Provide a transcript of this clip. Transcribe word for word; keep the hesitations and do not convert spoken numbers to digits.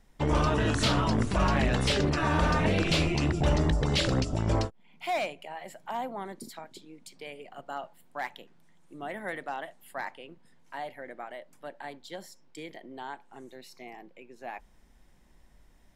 Water's on fire tonight. Hey guys, I wanted to talk to you today about fracking. You might have heard about it, fracking. I had heard about it, but I just did not understand exactly.